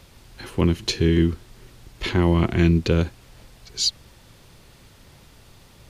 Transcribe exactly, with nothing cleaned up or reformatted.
F one, F two, power, and uh, just